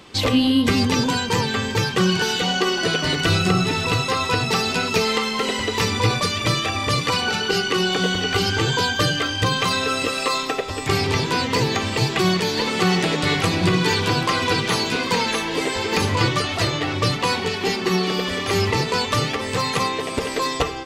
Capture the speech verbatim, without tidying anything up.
tree.